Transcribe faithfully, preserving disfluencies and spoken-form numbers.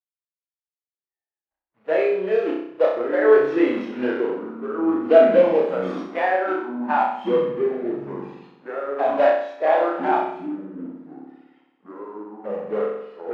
They knew, the Pharisees knew, that there was a scattered house, and that scattered house